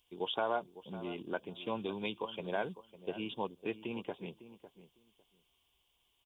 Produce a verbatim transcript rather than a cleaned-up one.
que gozaba de la atención de un médico general, y asimismo de tres técnicas médicas.